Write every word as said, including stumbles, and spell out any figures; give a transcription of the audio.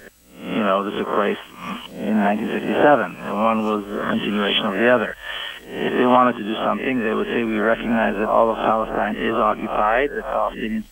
you know, this took place in nineteen sixty-seven. One was a continuation of the other. If they wanted to do something, they would say, we recognize that all of Palestine is occupied, that Palestinians